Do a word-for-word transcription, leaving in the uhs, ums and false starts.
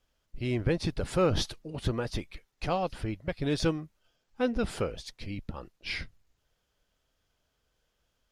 He invented the first automatic card feed mechanism and the first key punch.